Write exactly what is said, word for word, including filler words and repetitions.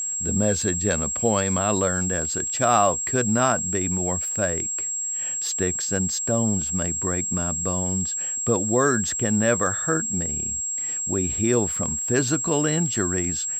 The message in a poem I learned as a child could not be more fake. Sticks and stones may break my bones, but words can never hurt me. We heal from physical injuries